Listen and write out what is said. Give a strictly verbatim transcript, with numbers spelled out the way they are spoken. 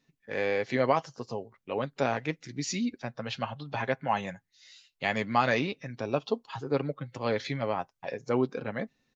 آه، فيما بعد التطور. لو انت جبت البي سي فانت مش محدود بحاجات معينه. يعني بمعنى ايه؟ انت اللابتوب هتقدر ممكن تغير فيما بعد، تزود الرامات،